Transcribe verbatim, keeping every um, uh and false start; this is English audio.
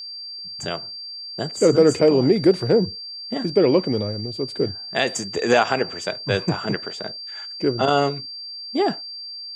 So that's he's got a better title than me. Good for him. Yeah. He's better looking than I am, so that's good. That's a hundred percent. That's a hundred percent. Um, yeah.